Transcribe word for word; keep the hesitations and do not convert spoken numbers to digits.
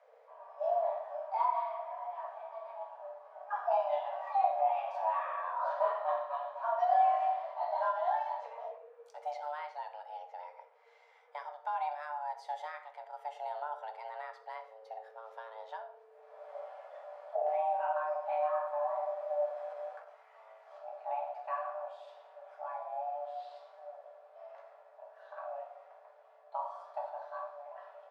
Het is onwijs leuk om met Erik te werken. Ja, op het podium houden we het zo zakelijk en professioneel mogelijk en daarnaast blijven we natuurlijk gewoon vader en zoon. Kleedkamers, foyers, gangen, toch te vergangen.